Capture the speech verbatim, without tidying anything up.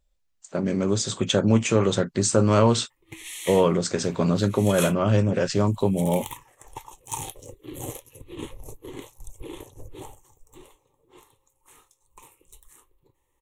También me gusta escuchar mucho los artistas nuevos o los que se conocen como de la nueva generación, como